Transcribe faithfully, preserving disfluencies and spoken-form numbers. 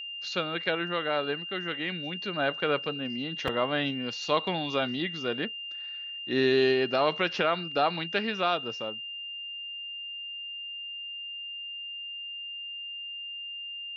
Funcionando, eu quero jogar. Eu lembro que eu joguei muito na época da pandemia, a gente jogava em- só com os amigos ali. E dava pra tirar, dar muita risada, sabe?